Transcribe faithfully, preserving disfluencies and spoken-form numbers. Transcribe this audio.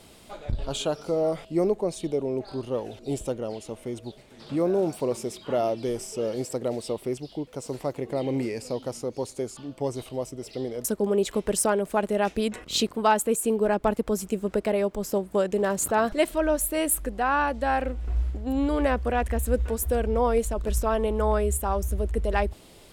Așa că eu nu consider un lucru rău Instagram-ul sau Facebook. Eu nu îmi folosesc prea des Instagram-ul sau Facebook-ul ca să-mi fac reclamă mie sau ca să postez poze frumoase despre mine. Să comunici cu o persoană foarte rapid și cumva asta e singura parte pozitivă pe care eu pot să o văd în asta. Le folosesc, da, dar nu neapărat ca să văd postări noi sau persoane noi sau să văd câte like.